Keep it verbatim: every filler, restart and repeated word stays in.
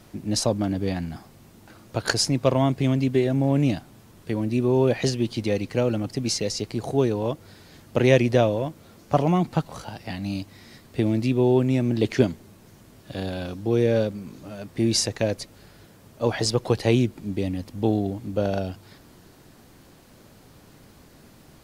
نسابمانە بەیاننا پاکخستنی پەرلەمان پەیوەندی بە ئێمەوە نییە، پەیوەندی بەوە حزبێکی دیاریکراوە لە مەکتەبی سیاسیەکەی خۆیەوە بڕیاری داوە پەرلەمان پاکخە، یعنی پەیوەندی بەوە نییە من لەکوێم، بۆیە پێویستە کات ئەو حزبە کۆتایی بێنێت بۆ بە